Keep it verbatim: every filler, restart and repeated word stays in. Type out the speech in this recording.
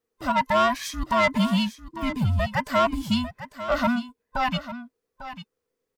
भवता श्रुतोभिः विभिन्नकथाभिः अहं परिहं